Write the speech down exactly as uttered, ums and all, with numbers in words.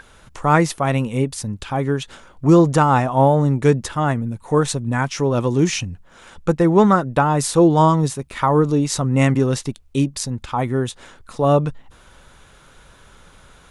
Prize-fighting apes and tigers will die all in good time in the course of natural evolution, but they will not die so long as the cowardly, somnambulistic apes and tigers club